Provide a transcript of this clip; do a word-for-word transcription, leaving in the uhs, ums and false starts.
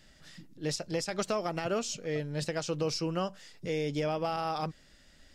Les, les ha costado ganaros, en este caso dos uno. Eh, llevaba